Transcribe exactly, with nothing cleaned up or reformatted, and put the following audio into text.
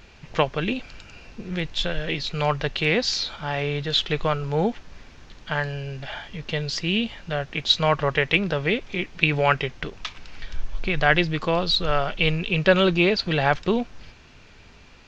properly, which uh, is not the case. I just click on move and you can see that it's not rotating the way it, we want it to. Okay, that is because uh, in internal gaze we'll have to